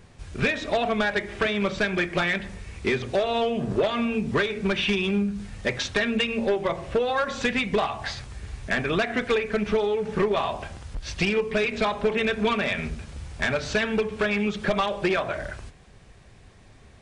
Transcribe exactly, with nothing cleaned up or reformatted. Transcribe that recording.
This automatic frame assembly plant is all one great machine extending over four city blocks and electrically controlled throughout. Steel plates are put in at one end and assembled frames come out the other.